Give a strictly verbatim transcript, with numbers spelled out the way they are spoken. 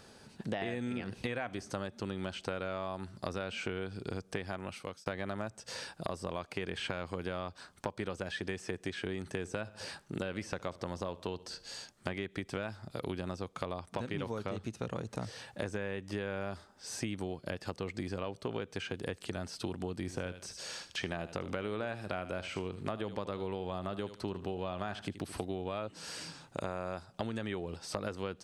De én, igen. Én rábíztam egy tuningmesterre az első té hármas Volkswagenemet, azzal a kéréssel, hogy a papírozási részét is ő intézze. De visszakaptam az autót megépítve, ugyanazokkal a papírokkal. De mi volt építve rajta? Ez egy szívó egy hatos dízelautó volt, és egy egy kilenc turbó dízelt csináltak belőle, ráadásul nagyobb adagolóval, nagyobb turbóval, más kipufogóval. Amúgy nem jól, szóval ez volt